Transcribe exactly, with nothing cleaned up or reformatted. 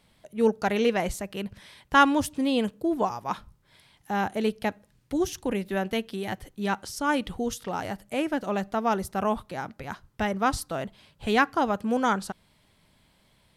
julkkariliveissäkin. Tämä on musta niin kuvaava. Äh, elikkä puskurityöntekijät ja side-hustlaajat eivät ole tavallista rohkeampia. Päinvastoin he jakavat munansa